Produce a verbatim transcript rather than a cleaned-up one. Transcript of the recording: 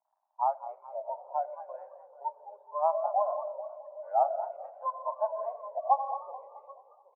আৰ্থিক অৱস্থাৰ বিষয়ে সোধ-পোছ কৰাৰ সময়ত ৰাজনীতিবিদজন হঠাতে অসন্তুষ্ট হৈছিল।